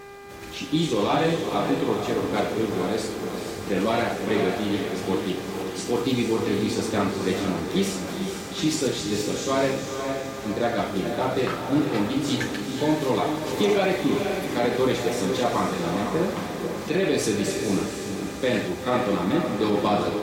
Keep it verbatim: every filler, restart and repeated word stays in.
și izolare a tuturor celor care doresc preluarea pregătirii sportive. Sportivii vor trebui să stea în regim închis și să-și desfășoare întreaga activitate în condiții controlate. Fiecare club care dorește să înceapă antrenamentele trebuie să dispună pentru cantonament de o bază